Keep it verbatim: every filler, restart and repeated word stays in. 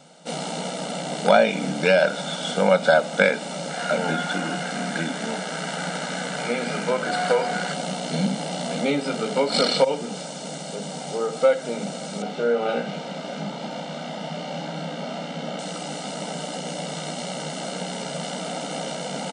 Why is there so much appetite at this people? It means the book is potent. Hmm? It means that the books are potent. We're affecting material energy.